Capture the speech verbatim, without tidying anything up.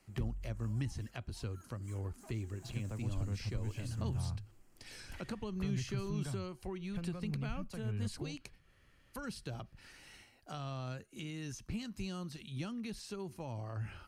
don't ever miss an episode from your favorite Pantheon show and host. A couple of new shows uh, for you to think about uh, this week. First up uh, is Pantheon's youngest so far,